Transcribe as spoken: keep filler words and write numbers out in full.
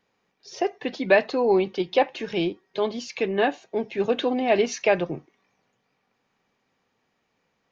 Sept petits bateaux ont été capturés tandis que neuf ont pu retourner à l'escadron.